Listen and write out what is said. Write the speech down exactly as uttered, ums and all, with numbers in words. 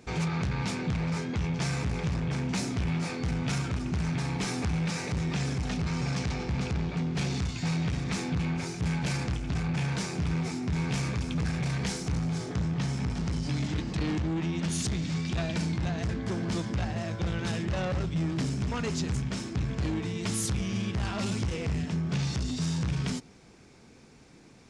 Itches. Dirty and sweet, oh yeah.